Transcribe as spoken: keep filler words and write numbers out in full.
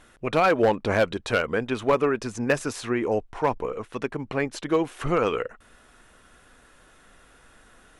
What I want to have determined is whether it is necessary or proper for the complaints to go further.